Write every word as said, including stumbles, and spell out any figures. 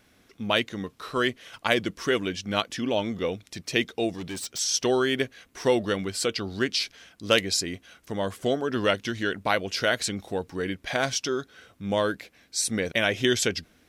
Micah McCurry. I had the privilege not too long ago to take over this storied program with such a rich legacy from our former director here at Bible Tracts Incorporated, Pastor Mark Smith. And I hear such